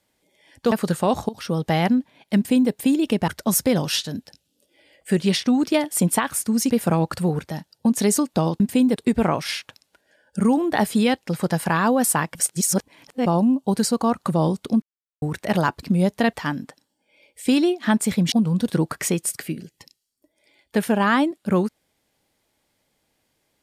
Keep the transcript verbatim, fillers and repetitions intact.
Doch von der Fachhochschule Bern empfinden viele Gebärden als belastend. Für die Studie sind sechstausend befragt worden und das Resultat empfindet überrascht. Rund ein Viertel der Frauen sagen, dass sie Zwang oder sogar Gewalt und Geburt erlebt Mütter haben. Viele haben sich im Schutz unter Druck gesetzt gefühlt. Der Verein Rose